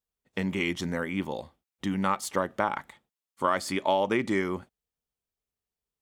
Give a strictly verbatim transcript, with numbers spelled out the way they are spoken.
engage in their evil. Do not strike back, for I see all they do